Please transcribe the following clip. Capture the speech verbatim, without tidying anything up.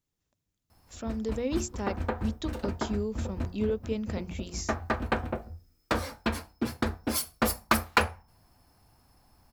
From the very start, we took a cue from European countries.